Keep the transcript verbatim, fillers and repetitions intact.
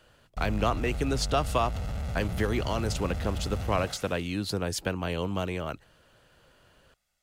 I'm not making this stuff up. I'm very honest when it comes to the products that I use and I spend my own money on.